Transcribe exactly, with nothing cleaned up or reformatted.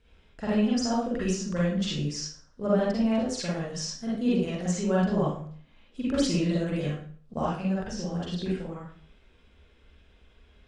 cutting himself a piece of bread and cheese, lamenting at its dryness, and eating it as he went along. He proceeded out again, locking up his lodge as before.